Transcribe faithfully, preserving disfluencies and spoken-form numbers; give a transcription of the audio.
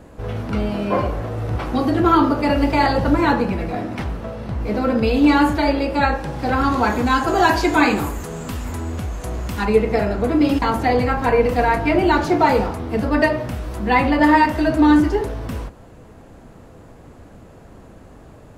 මේ හොඳටම හම්බ කරන කෑල්ල තමයි අද ඉගෙන ගන්න. එතකොට මේ hear style එක කරාම වටිනාකම ලක්ෂ පයින්නවා. හරියට කරනකොට මේ hear style එකක් හරියට කරා කියන්නේ ලක්ෂ පයින්නවා. එතකොට බ්‍රයිඩ්ලා දහයක් කළොත් මාසෙට